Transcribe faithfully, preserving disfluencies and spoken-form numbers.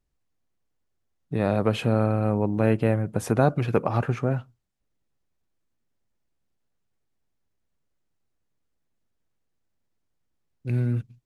يا باشا، والله جامد، بس دهب مش هتبقى حر شوية؟ امم